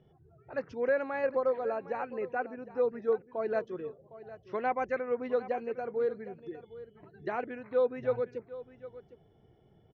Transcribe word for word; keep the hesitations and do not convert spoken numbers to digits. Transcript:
আরে চোরের মায়ের বড় গলা, যার নেতার বিরুদ্ধে অভিযোগ কয়লা চোরের, সোনা পাচারের অভিযোগ যার নেতার বইয়ের বিরুদ্ধে, যার বিরুদ্ধে অভিযোগ হচ্ছে